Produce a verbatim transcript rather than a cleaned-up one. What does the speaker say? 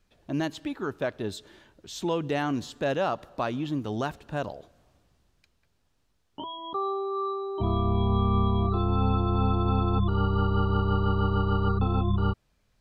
And that speaker effect is slowed down and sped up by using the left pedal.